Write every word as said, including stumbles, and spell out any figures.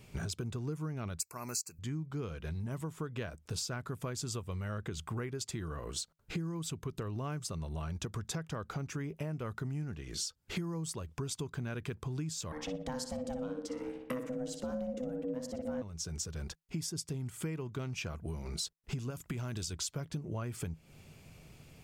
has been delivering on its promise to do good and never forget the sacrifices of America's greatest heroes. Heroes who put their lives on the line to protect our country and our communities. Heroes like Bristol, Connecticut Police Sergeant Dustin DeMonte. After responding to a domestic violence incident, he sustained fatal gunshot wounds. He left behind his expectant wife and